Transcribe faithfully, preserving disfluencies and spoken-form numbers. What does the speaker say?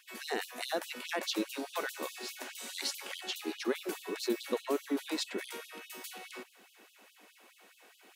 Then add the Catchini water hose. Place the Catchini drain hose into the laundry waste drain.